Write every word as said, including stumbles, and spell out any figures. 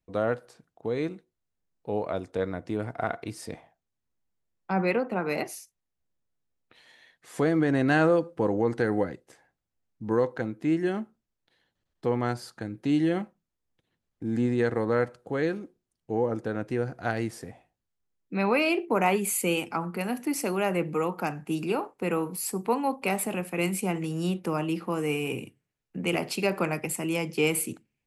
Dart, Quail o alternativas A y C. A ver, otra vez. Fue envenenado por Walter White, Brock Cantillo, Thomas Cantillo, Lydia Rodart Quail o alternativas A y C. Me voy a ir por ahí C, aunque no estoy segura de Bro Cantillo, pero supongo que hace referencia al niñito, al hijo de, de la chica con la que salía Jessie.